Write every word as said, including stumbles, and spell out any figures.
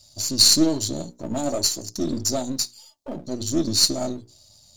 efficiosa, com ara els fertilitzants, o perjudicial